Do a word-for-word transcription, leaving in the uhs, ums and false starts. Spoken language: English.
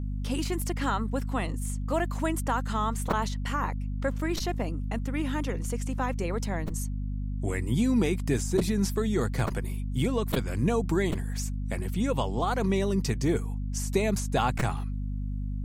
Occasions to come with Quince. Go to quince.com slash pack for free shipping and three sixty-five day returns. When you make decisions for your company, you look for the no-brainers. And if you have a lot of mailing to do, Stamps dot com